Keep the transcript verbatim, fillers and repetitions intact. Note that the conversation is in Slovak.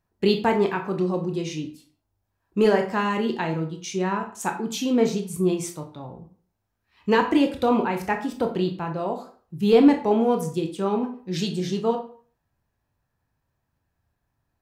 prípadne ako dlho bude žiť. My lekári aj rodičia sa učíme žiť s neistotou. Napriek tomu aj v takýchto prípadoch vieme pomôcť deťom žiť život